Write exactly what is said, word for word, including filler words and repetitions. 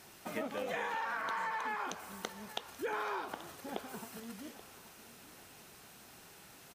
Get the... Yeah! Yeah!